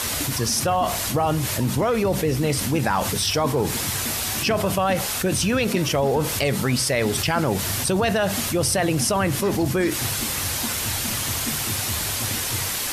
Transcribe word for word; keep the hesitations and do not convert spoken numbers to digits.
to start, run, and grow your business without the struggle. Shopify puts you in control of every sales channel. So whether you're selling signed football boots,